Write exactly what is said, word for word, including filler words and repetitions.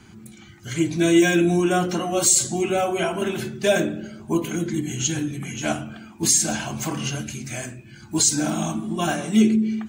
غيتنا يا المولى تروى السبولة ويعمر الفتان وتعود البهجة للبهجة والساحة مفرجة كيتان. وسلام الله عليك.